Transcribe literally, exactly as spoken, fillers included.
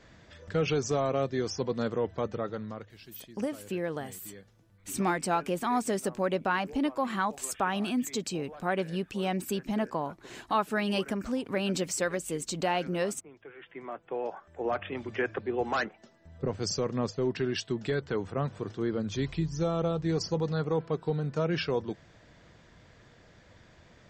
Kaže za Radio Slobodna Evropa Dragan Markešić. Live fearless. Smart Talk is also supported by Pinnacle Health Spine Institute, part of U P M C Pinnacle, offering a complete range of services to diagnose. Profesor na sveučilištu Goethe u Frankfurtu Ivan Đikić za Radio Slobodna Evropa komentariše odluku